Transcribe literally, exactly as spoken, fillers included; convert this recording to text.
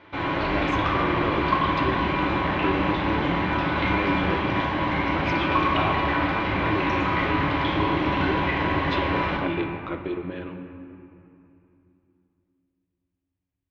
Kabedo meno